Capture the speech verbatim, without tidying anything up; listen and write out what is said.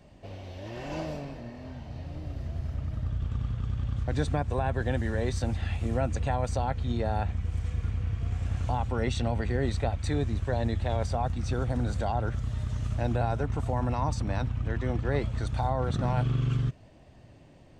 I just met the lad we're going to be racing. He runs a Kawasaki uh, operation over here. He's got two of these brand new Kawasaki's here, him and his daughter. And uh, they're performing awesome, man. They're doing great because power is not